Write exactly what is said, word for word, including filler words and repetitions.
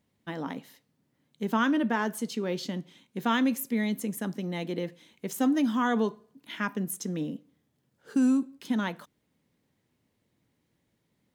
my life. If I'm in a bad situation, if I'm experiencing something negative, if something horrible happens to me, who can I call?